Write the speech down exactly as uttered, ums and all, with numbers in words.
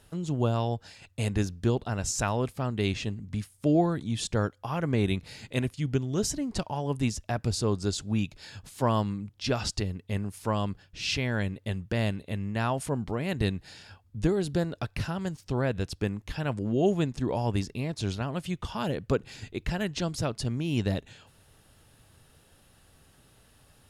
runs well and is built on a solid foundation before you start automating. And if you've been listening to all of these episodes this week from Justin and from Sharon and Ben and now from Brandon, there has been a common thread that's been kind of woven through all these answers. And I don't know if you caught it, but it kind of jumps out to me that